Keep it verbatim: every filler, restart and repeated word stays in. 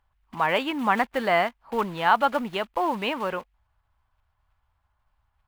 மழையின் மணத்துல உன் ஞாபகம் எப்பவுமே வரும்.